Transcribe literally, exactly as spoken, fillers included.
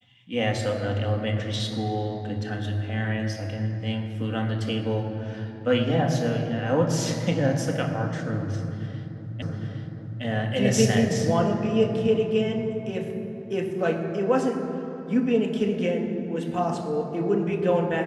Yeah, so like elementary school, good times with parents, like anything, food on the table. But yeah, so yeah, I would say that's like a hard truth, uh, Do in you a think you'd sense. wanna be a kid again if if, like, it wasn't you being a kid again was possible, it wouldn't be going back